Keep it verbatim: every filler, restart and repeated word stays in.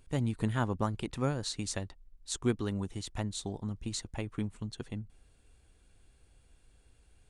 "Then you can have a blanket verse," he said, scribbling with his pencil on a piece of paper in front of him.